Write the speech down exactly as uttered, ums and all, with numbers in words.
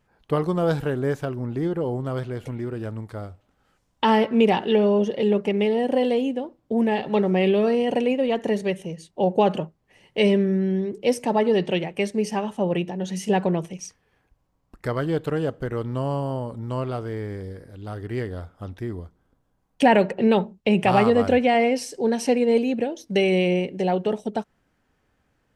¿Tú alguna vez relees algún libro o una vez lees un libro y ya nunca... Ah, mira, los- lo que me he releído, una, bueno, me lo he releído ya tres veces o cuatro. Em, es Caballo de Troya, que es mi saga favorita, no sé si la conoces. Caballo de Troya, pero no, no la de la griega antigua. Claro, que- no, eh, Ah, Caballo de vale. Troya es una serie de libros de- del autor J.